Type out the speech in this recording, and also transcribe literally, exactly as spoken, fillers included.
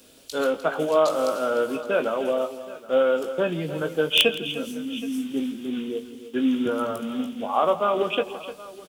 آه، فهو آه، رسالة. وثانيا هناك شتم للمعارضة وشتم